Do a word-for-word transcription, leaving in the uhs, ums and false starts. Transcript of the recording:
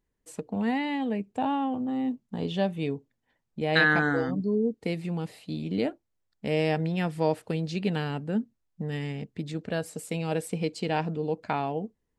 com ela e tal, né? Aí já viu. E aí, Ah, acabando, teve uma filha. É, a minha avó ficou indignada, né? Pediu para essa senhora se retirar do local.